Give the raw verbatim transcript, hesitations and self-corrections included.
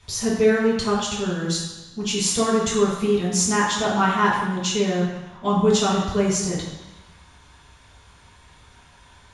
had barely touched hers when she started to her feet and snatched up my hat from the chair on which I had placed it.